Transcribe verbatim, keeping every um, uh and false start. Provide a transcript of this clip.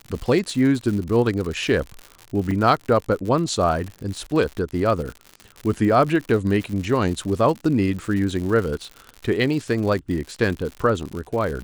The plates used in the building of a ship will be knocked up at one side and split at the other, with the object of making joints without the need for using rivets to anything like the extent at present required.